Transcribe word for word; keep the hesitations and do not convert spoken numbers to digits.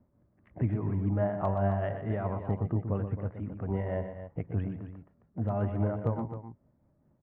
Takže uvidíme, ale já vlastně jako tou kvalifikací úplně, jak to říct, záleží mi na tom,